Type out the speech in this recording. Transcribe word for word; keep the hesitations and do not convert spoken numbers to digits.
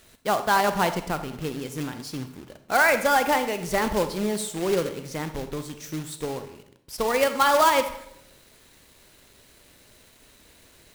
要大家要拍 TikTok 影片也是蛮幸福的。Alright， 再来看一个 example， 今天所有的 example 都是 true story，story of my life。